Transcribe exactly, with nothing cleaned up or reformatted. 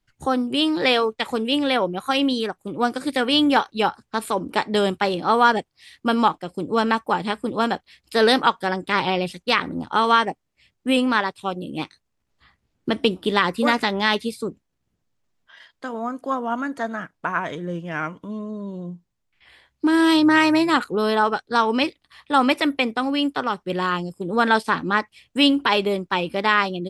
คนวิ่งเร็วแต่คนวิ่งเร็วไม่ค่อยมีหรอกคุณอ้วนก็คือจะวิ่งเหยาะเหาะผสมกับเดินไปอย่างอ้อว่าแบบมันเหมาะกับคุณอ้วนมากกว่าถ้าคุณอ้วนแบบจะเริ่มออกกำลังกายอะไรสักอย่างหนึ่งอะอ้อว่าแบบวิ่งมาราธอนอย่างเงี้ยมันเป็นกีฬาที่อ้วนน่าจะง่ายที่สุดแต่ว่าอ้วนกลัวว่ามันจะหนักไปอะไรเงี้ยอืมไม่ไม่ไม่หนักเลยเราแบบเราไม่เราไม่จำเป็นต้องวิ่งตลอดเวลาไงคุณอ้วนเราสามารถวิ่งไปเดินไปก็ได้ไงนึก